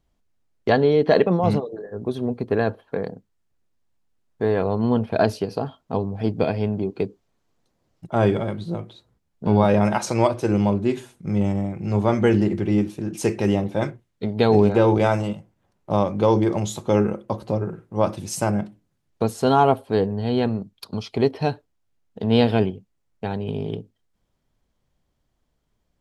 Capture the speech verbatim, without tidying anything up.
يعني تقريبا معظم مم. الجزر ممكن تلاقيها في, في عموما في آسيا، صح؟ أو محيط بقى هندي وكده. ايوه ايوه بالظبط. هو امم. يعني احسن وقت للمالديف من نوفمبر لابريل في السكه دي، يعني فاهم. الجو يعني. الجو يعني اه الجو بيبقى مستقر اكتر وقت في السنه. بس أنا أعرف إن هي م- مشكلتها إن هي غالية يعني.